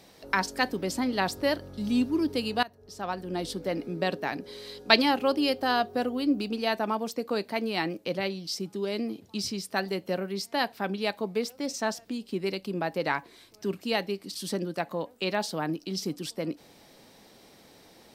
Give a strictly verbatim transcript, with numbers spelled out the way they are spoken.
askatu bezain laster liburutegi bat zabaldu nahi zuten bertan. Baina Rodi eta Perwin bi mila hamabosteko ekainean erail zituen ISIS talde terroristak familiako beste zazpi kiderekin batera, Turkiatik zuzendutako erasoan hil zituzten.